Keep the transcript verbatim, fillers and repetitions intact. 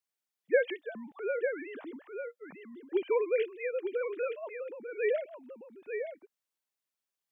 Gerçekten bu kadar önemli, bu kadar önemli. Bu soruların yanıtlarını anlamamıza yardım.